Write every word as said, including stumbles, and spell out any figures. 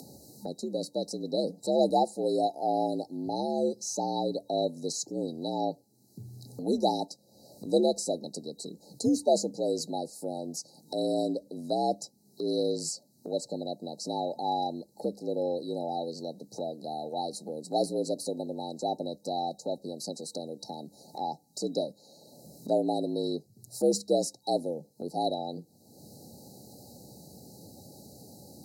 my two best bets of the day. That's all I got for you on my side of the screen. Now, we got the next segment to get to. Two special plays, my friends, and that is what's coming up next. Now, um, quick little, you know, I always love to plug uh, Wise Words. Wise Words episode number nine, dropping at uh, twelve p.m. Central Standard Time uh, today. That reminded me, first guest ever we've had on